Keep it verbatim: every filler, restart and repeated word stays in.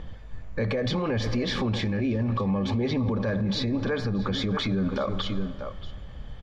Aquests monestirs funcionarien com els més importants centres d'educació occidentals.